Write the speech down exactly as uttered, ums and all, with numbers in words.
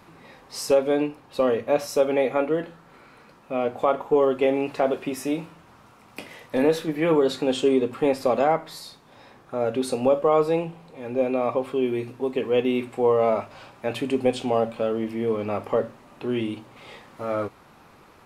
seven sorry S seventy-eight hundred uh, quad-core gaming tablet P C. In this review, we're just going to show you the pre-installed apps, uh, do some web browsing, and then uh, hopefully we will get ready for uh, Antutu benchmark uh, review in uh, part three. Uh,